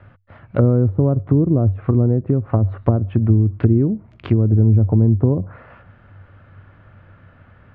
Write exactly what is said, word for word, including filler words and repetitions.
Uh, eu sou o Arthur Lasti Furlanete e eu faço parte do trio, que o Adriano já comentou.